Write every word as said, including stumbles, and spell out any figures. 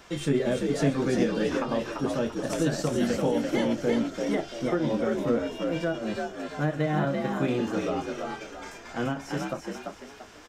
Literally every single video they have, just like, if there's something before anything, yeah, yeah, we'll go for it. Exactly. Like, they are the queens of that. And that's just, that's just,